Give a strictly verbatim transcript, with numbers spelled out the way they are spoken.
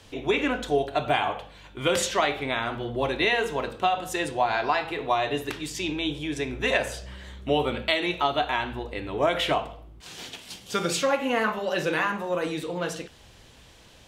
We're going to talk about the striking anvil, what it is, what its purpose is, why I like it, why it is that you see me using this more than any other anvil in the workshop. So the striking anvil is an anvil that I use almost